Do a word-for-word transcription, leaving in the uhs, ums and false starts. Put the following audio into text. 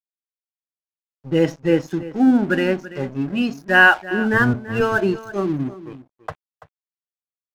Desde su cumbre se divisa un amplio horizonte.